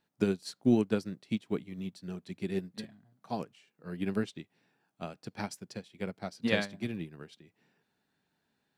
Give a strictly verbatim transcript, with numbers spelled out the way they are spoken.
the school doesn't teach what you need to know to get into yeah. college or university. Uh, to pass the test, you got to pass the yeah, test yeah. to get into university.